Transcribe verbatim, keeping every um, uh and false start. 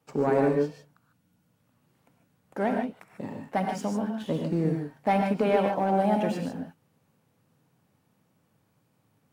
Whitish. Great. Yeah. Thank you so much. Thank you. Thank you, Dale Orlandersman.